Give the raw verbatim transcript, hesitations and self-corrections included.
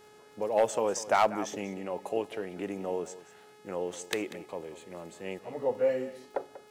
but also establishing, you know, culture and getting those, you know, statement colors. You know what I'm saying? I'm gonna go beige.